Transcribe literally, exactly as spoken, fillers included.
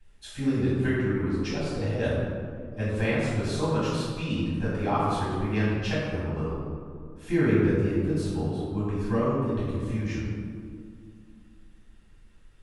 feeling that victory was just ahead, advanced with so much speed that the officers began to check them a little, fearing that the Invincibles would be thrown into confusion.